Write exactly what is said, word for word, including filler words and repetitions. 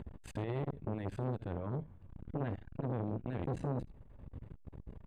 Vy nejsem hetero? Ne, nevím, nevím, jsem...